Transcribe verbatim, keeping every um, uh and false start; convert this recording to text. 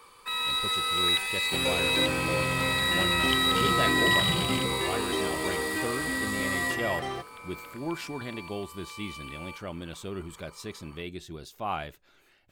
and puts it through, gets the Flyers one nothing. With that goal, by the way, the Flyers now ranked third in the N H L with four shorthanded goals this season. They only trail Minnesota, who's got six, and Vegas, who has five.